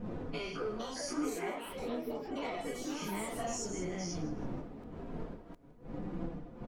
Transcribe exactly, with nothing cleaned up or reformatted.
Elle commence sous les lacs et est confondue à la petite finale face aux États-Unis.